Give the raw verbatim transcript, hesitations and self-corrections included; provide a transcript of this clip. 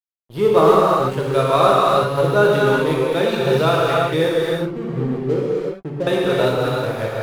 ये बांध होशंगाबाद और हरदा जिलों में कई हजार हेक्टेयर सिंचाई प्रदान करता है।